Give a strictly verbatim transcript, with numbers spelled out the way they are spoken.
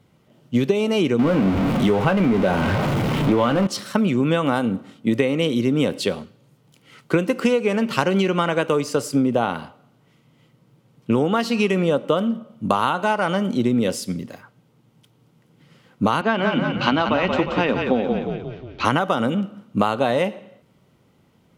유대인의 이름은 요한입니다. 요한은 참 유명한 유대인의 이름이었죠. 그런데 그에게는 다른 이름 하나가 더 있었습니다. 로마식 이름이었던 마가라는 이름이었습니다. 마가는 바나바의 조카였고 바나바는 마가의